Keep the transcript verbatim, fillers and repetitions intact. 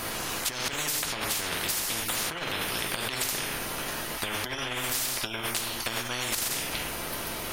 Japanese culture is incredibly addictive. They really look amazing.